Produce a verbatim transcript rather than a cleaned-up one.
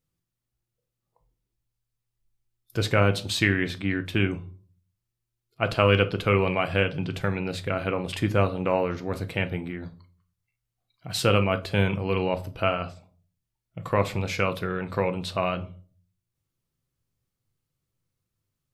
This guy had some serious gear too. I tallied up the total in my head and determined this guy had almost two thousand dollars worth of camping gear. I set up my tent a little off the path, across from the shelter, and crawled inside.